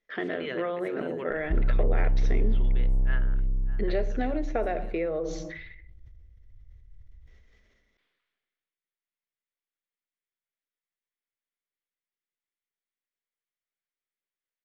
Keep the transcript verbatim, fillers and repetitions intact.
kind of yeah, rolling over and collapsing. And just notice how that feels.